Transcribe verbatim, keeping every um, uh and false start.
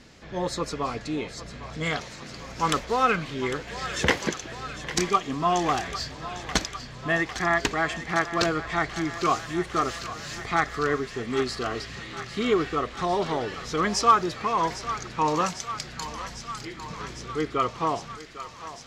all sorts of ideas. Now, on the bottom here, we've got your molegs. Medic pack, ration pack, whatever pack you've got. You've got a pack for everything these days. Here we've got a pole holder. So inside this pole holder, we've got a pole.